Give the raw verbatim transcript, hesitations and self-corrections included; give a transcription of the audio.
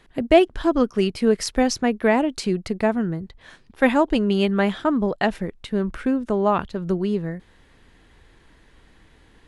I beg publicly to express my gratitude to government for helping me in my humble effort to improve the lot of the weaver.